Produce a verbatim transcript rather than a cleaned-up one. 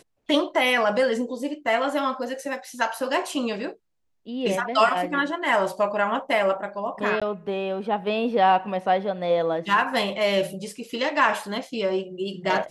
Tem tela, beleza. Inclusive, telas é uma coisa que você vai precisar pro seu gatinho, viu? E Eles é adoram ficar nas verdade. janelas, procurar uma tela pra colocar. Meu Deus, já vem já começar as janelas. Já vem. É, diz que filho é gasto, né, filha? E, e gato